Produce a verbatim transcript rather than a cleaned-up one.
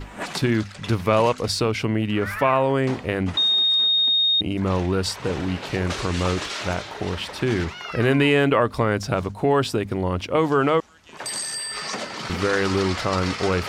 to develop a social media following and email list that we can promote that course to. And in the end, our clients have a course they can launch over and over. Very little time away.